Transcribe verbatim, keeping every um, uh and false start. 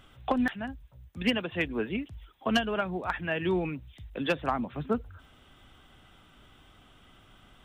قلنا احنا بدينا بالسيد الوزير، قلنا له راهو احنا اليوم الجلسه العامه فصلت،